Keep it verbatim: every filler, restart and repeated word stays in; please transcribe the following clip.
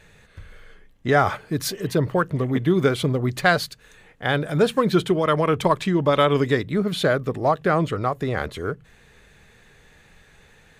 Yeah, it's it's important that we do this and that we test. And, and this brings us to what I want to talk to you about out of the gate. You have said that lockdowns are not the answer.